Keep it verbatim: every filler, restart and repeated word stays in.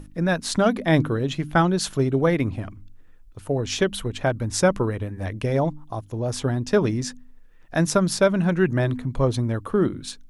In that snug anchorage he found his fleet awaiting him, the four ships which had been separated in that gale off the Lesser Antilles, and some seven hundred men composing their crews,